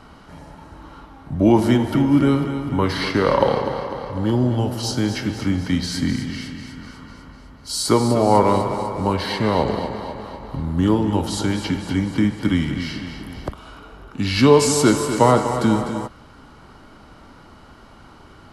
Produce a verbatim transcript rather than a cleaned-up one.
Boaventura Machel, mil novecentos e trinta e seis. Samora Machel, mil novecentos e trinta e três. Josefate